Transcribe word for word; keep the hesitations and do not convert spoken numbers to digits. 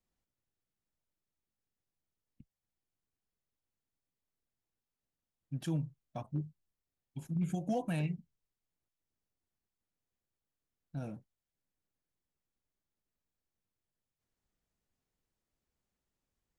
Miền Trung và Phú, Phú, Phú Quốc này. Ờ.